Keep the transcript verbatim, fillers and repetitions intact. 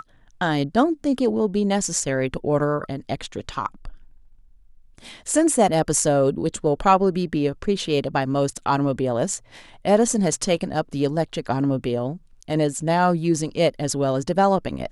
I don't think it will be necessary to order an extra top. Since that episode, which will probably be appreciated by most automobilists, Edison has taken up the electric automobile and is now using it as well as developing it.